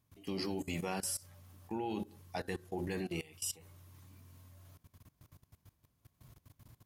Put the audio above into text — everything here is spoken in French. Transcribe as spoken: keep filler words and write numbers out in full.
Toujours vivace, Claude a des problèmes d'érection.